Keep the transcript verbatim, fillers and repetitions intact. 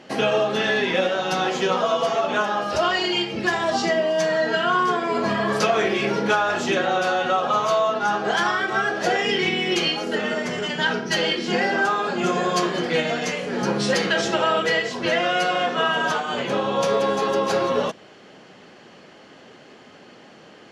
Strony jeziora, stoi lipka zielona, stoi lipka zielona, a na tej lipce, na tej zieloniutkiej, księżowie śpiewają.